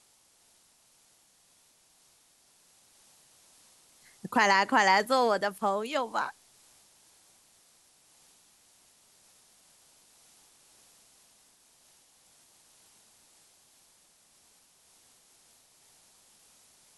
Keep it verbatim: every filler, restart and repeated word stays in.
快来快来做我的朋友吧！